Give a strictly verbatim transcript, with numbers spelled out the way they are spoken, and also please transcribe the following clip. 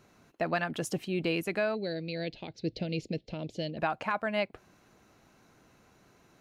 that went up just a few days ago where Amira talks with Tony Smith Thompson about Kaepernick.